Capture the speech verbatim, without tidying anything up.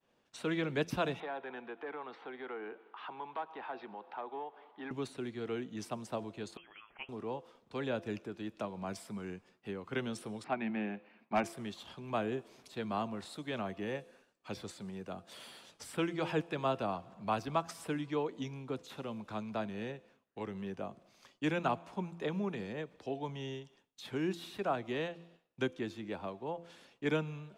설교를 몇 차례 해야 되는데 때로는 설교를 한 번밖에 하지 못하고 일부 설교를 이, 삼, 사부 계속으로 돌려야 될 때도 있다고 말씀을 해요. 그러면서 목사님의 말씀이 정말 제 마음을 숙연하게 하셨습니다. 설교할 때마다 마지막 설교인 것처럼 강단에 오릅니다. 이런 아픔 때문에 복음이 절실하게 느껴지게 하고, 이런